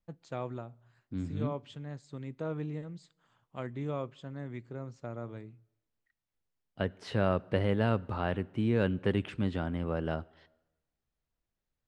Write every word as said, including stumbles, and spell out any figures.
चावला। सी हम्म। Option है Sunita Williams. और D option है विक्रम साराभाई। अच्छा, पहला भारतीय अंतरिक्ष में जाने वाला।